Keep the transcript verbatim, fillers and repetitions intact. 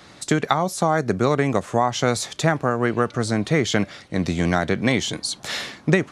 stood outside the building of Russia's temporary representation in the United Nations. They